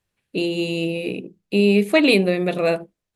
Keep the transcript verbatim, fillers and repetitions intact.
y, y fue lindo en verdad.